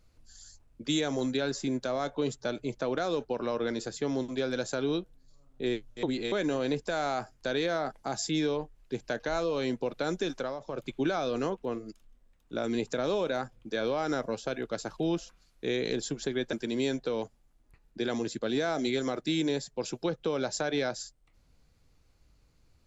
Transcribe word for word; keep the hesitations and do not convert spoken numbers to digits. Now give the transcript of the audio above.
Día Mundial Sin Tabaco instaurado por la Organización Mundial de la Salud. Eh, bueno, en esta tarea ha sido destacado e importante el trabajo articulado, ¿no?, con la administradora de aduana, Rosario Casajús, eh, el subsecretario de Mantenimiento de la Municipalidad, Miguel Martínez, por supuesto las áreas